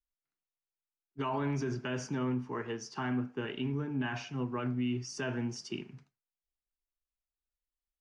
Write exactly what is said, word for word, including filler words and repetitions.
Gollings is best known for his time with the England national rugby sevens team.